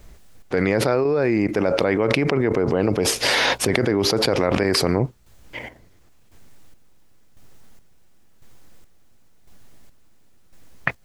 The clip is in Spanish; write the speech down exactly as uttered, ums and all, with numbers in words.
tenía esa duda y te la traigo aquí porque, pues bueno, pues sé que te gusta charlar de eso, ¿no?